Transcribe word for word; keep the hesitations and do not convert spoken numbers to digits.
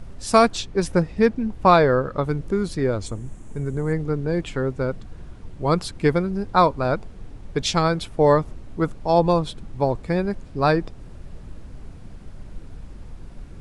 Such is the hidden fire of enthusiasm in the New England nature that, once given an outlet, it shines forth with almost volcanic light